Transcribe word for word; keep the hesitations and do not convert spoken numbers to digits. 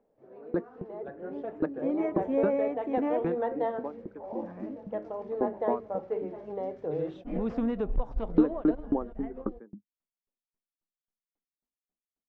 Il est tiède du matin, quatre heures du matin, il passait les fenêtres. Vous vous souvenez de Porteur d'eau là?